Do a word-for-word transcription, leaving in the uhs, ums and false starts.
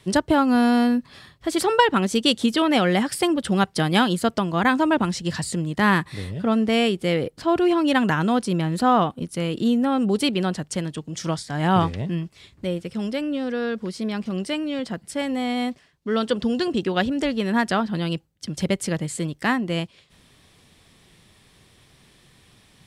문자평은 사실 선발 방식이 기존에 원래 학생부 종합전형 있었던 거랑 선발 방식이 같습니다. 네. 그런데 이제 서류형이랑 나눠지면서 이제 인원 모집 인원 자체는 조금 줄었어요. 네. 음. 네, 이제 경쟁률을 보시면 경쟁률 자체는 물론 좀 동등 비교가 힘들기는 하죠. 전형이 좀 재배치가 됐으니까. 근데